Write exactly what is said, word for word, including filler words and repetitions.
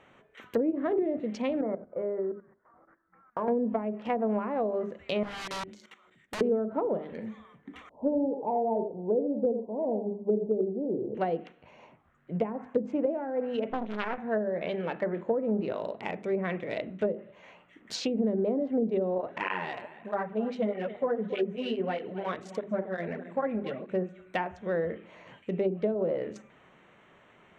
three hundred Entertainment is owned by Kevin Liles and Leora Cohen, who are like really good friends with Jay-Z. Like, that's, but see, they already, I think, have her in like a recording deal at three hundred, but she's in a management deal at Roc Nation, and of course Jay-Z like wants to put her in a recording deal because that's where the big dough is.